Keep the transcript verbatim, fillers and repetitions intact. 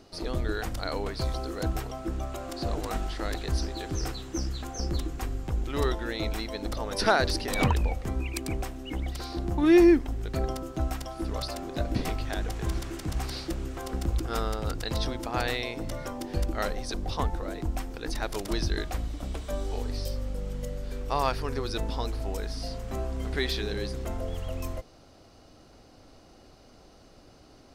was younger, I always used the red one. So I wanted to try and get something different. Blue or green, leave in the comments. Ha, just kidding, I already bought blue. Woo! Okay. Thrusting with that pink hat of it. Uh, and should we buy... Alright, he's a punk, right? But let's have a wizard voice. Oh, if only there was a punk voice. I'm pretty sure there isn't.